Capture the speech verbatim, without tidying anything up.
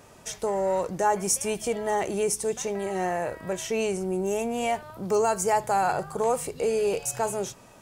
Что, да, действительно, есть очень большие изменения. Была взята кровь, и сказано, что